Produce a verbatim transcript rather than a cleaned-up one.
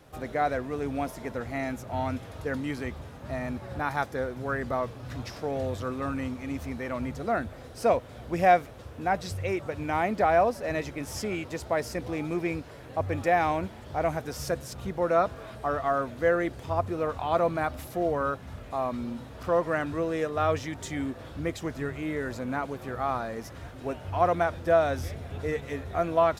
The guy that really wants to get their hands on their music and not have to worry about controls or learning anything they don't need to learn. So we have not just eight, but nine dials, and as you can see, just by simply moving up and down, I don't have to set this keyboard up. Our, our very popular AutoMap four um, program really allows you to mix with your ears and not with your eyes. What AutoMap does, it, it unlocks